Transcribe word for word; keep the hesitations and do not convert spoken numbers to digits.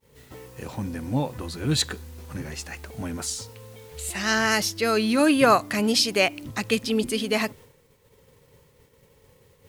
本年もどうぞよろしくお願いしたいと思います。さあ市長、いよいよ蟹市で明智光秀